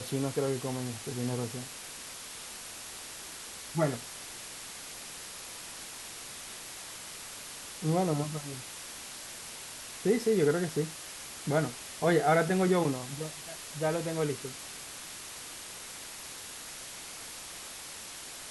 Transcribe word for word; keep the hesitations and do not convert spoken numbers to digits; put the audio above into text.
Los chinos creo que comen esto, tienes razón. Bueno, bueno, no, no. Sí, sí, yo creo que sí. Bueno, oye, ahora tengo yo uno. Yo- ya lo tengo listo.